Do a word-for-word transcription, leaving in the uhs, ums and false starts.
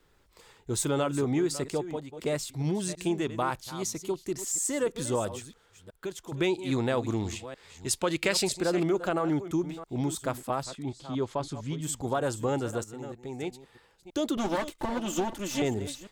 Eu sou Leonardo Leomil, esse aqui é o podcast Música em Debate e esse aqui é o terceiro episódio. Kurt Cobain e o Neo Grunge. Esse podcast é inspirado no meu canal no YouTube, o Música Fácil, em que eu faço vídeos com várias bandas da cena independente, tanto do rock como dos outros gêneros.